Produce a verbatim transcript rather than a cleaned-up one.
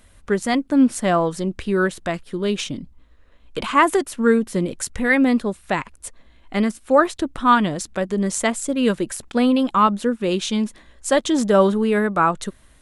present themselves in pure speculation. It has its roots in experimental facts and is forced upon us by the necessity of explaining observations such as those we are about to